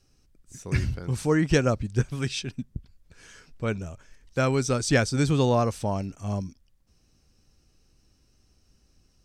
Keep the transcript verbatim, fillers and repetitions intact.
Sleeping. Before you get up, you definitely shouldn't. But no, that was us. Uh, so yeah. So this was a lot of fun. Um,